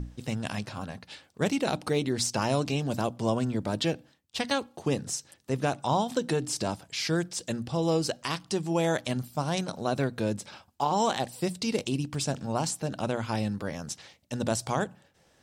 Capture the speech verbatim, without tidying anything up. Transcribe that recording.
Anything iconic. Ready to upgrade your style game without blowing your budget? Check out Quince. They've got all the good stuff, shirts and polos, activewear, and fine leather goods, all at fifty to eighty percent less than other high-end brands. And the best part?